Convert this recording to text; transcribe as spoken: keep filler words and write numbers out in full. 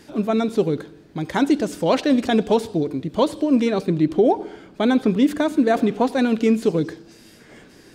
und wandern zurück. Man kann sich das vorstellen wie kleine Postboten. Die Postboten gehen aus dem Depot, wandern zum Briefkasten, werfen die Post ein und gehen zurück.